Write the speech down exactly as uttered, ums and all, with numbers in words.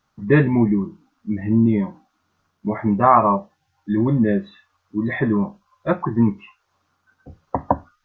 Dda Lmulud, Mhenni, Muḥend Aɛṛab, Lwennas, Uleḥlu akked nekk.